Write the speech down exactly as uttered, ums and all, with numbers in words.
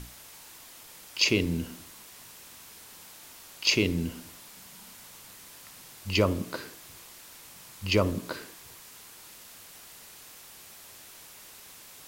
chin, chin, junk, junk.